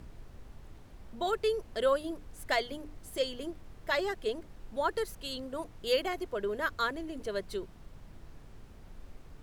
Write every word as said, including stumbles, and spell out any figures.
Boating, rowing, sculling, sailing, kayaking, water స్కీయింగ్ను ఏడాది పొడవునా ఆనందించవచ్చు.